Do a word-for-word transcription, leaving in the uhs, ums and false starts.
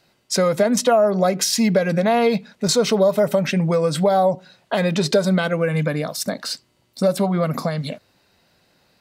So if n star likes C better than A, the social welfare function will as well, and it just doesn't matter what anybody else thinks. So that's what we want to claim here.